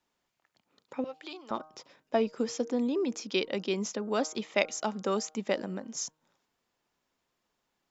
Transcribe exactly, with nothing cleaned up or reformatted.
Probably not, but we could certainly mitigate against the worst effects of those developments.